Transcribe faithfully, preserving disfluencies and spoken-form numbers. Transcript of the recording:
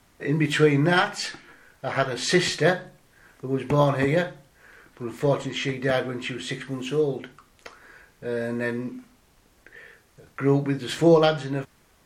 In between that, I had a sister who was born here, but unfortunately she died when she was six months old. And then grew up with, there's four lads in the